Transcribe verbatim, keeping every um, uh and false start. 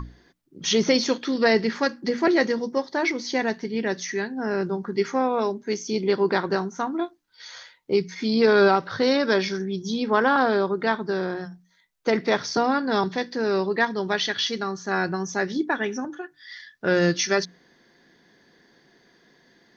J'essaye surtout, ben, des fois, des fois, il y a des reportages aussi à la télé là-dessus, hein, euh, donc des fois, on peut essayer de les regarder ensemble. Et puis euh, après, ben, je lui dis, voilà, euh, regarde euh, telle personne. En fait, euh, regarde, on va chercher dans sa dans sa vie, par exemple. Euh, tu vas